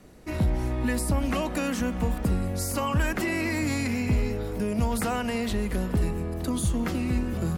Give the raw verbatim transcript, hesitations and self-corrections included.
Les sanglots que je portais sans le dire, de nos années j'ai gardé ton sourire.